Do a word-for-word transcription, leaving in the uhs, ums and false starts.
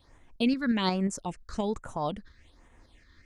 Any remains of cold cod